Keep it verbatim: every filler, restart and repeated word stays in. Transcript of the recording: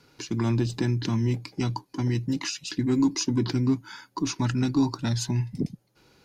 przeglądać ten tomik jako pamiętnik szczęśliwego przebytego, koszmarnego okresu.